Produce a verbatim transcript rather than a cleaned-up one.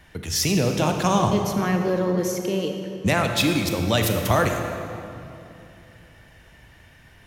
Casino dot com. It's my little escape. Now Judy's the life of the party.